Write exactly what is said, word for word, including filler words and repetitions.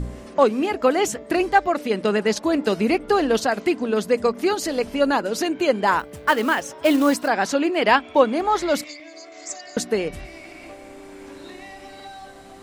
Hoy miércoles, treinta por ciento de descuento directo en los artículos de cocción seleccionados en tienda. Además, en nuestra gasolinera ponemos los...